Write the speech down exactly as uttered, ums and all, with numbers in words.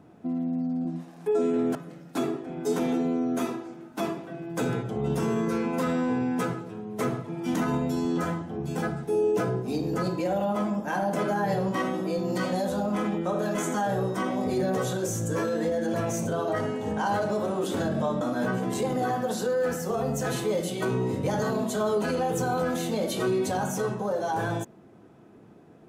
Inni biorą albo dają, inni leżą, potem wstają, idą wszyscy w jedną stronę, albo w różne podane. Ziemia drży, słońce świeci, jadą czołgi, lecą śmieci, czas upływa.